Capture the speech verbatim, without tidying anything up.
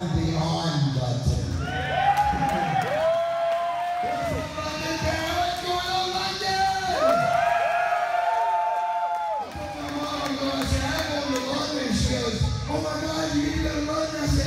The on button. What's up, London, girl? What's going on, London? I told my mom, I'm going to say, I'm on the London. She goes, oh my God, you need to go to London. I said,